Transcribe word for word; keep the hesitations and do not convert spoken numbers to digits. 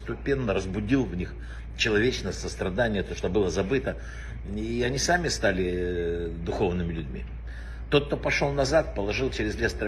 Постепенно разбудил в них человечность, сострадание, то, что было забыто. И они сами стали духовными людьми. Тот, кто пошел назад, положил через лес